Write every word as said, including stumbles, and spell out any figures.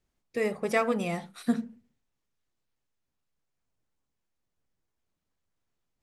对，回家过年。